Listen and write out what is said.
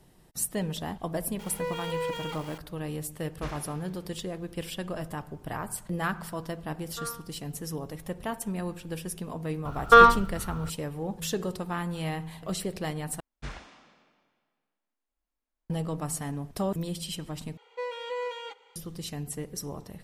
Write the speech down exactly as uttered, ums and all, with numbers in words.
Z tym, że obecnie postępowanie przetargowe, które jest prowadzone, dotyczy jakby pierwszego etapu prac na kwotę prawie trzysta tysięcy złotych. Te prace miały przede wszystkim obejmować wycinkę samosiewu, przygotowanie oświetlenia całego basenu. To mieści się właśnie trzysta tysięcy złotych.